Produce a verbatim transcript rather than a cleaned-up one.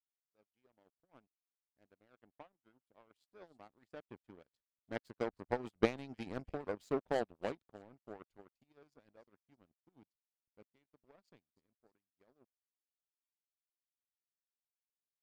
of G M O corn, and American farm groups are still not receptive to it. Mexico proposed banning the import of so-called white corn for tortillas and other human foods, but gave the blessing to importing yellow